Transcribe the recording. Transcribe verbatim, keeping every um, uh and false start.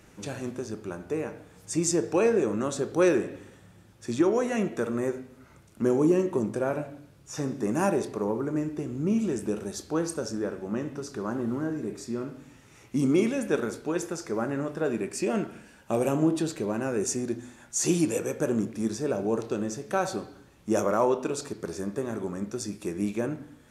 Mucha gente se plantea, ¿sí se puede o no se puede? Si yo voy a internet, me voy a encontrar centenares, probablemente miles de respuestas y de argumentos que van en una dirección y miles de respuestas que van en otra dirección. Habrá muchos que van a decir, sí, debe permitirse el aborto en ese caso. Y habrá otros que presenten argumentos y que digan,